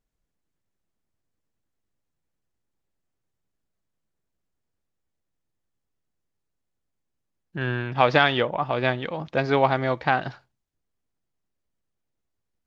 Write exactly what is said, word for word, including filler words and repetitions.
嗯，好像有啊，好像有，但是我还没有看。